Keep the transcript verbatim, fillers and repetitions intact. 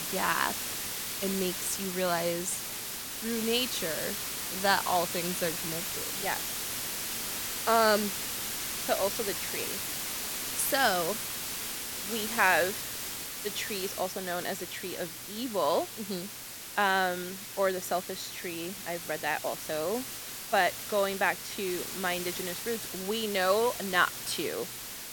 gap and makes you realize through nature that all things are connected. Yes. Um, so also the tree. So we have the trees also known as the tree of evil, mm-hmm. um, or the selfish tree. I've read that also. But going back to my indigenous roots, we know not to